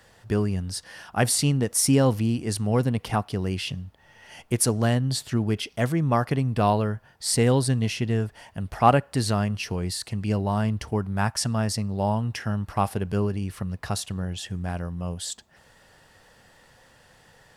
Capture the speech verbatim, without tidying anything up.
billions, I've seen that C L V is more than a calculation. It's a lens through which every marketing dollar, sales initiative, and product design choice can be aligned toward maximizing long-term profitability from the customers who matter most.